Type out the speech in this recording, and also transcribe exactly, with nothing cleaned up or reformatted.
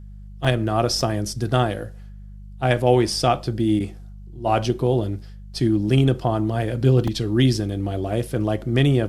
I am not a science denier. I have always sought to be logical and to lean upon my ability to reason in my life, and like many of